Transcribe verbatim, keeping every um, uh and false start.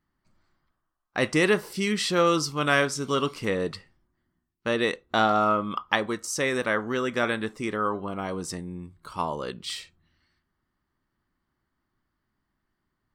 I did a few shows when I was a little kid, but it, um, I would say that I really got into theater when I was in college.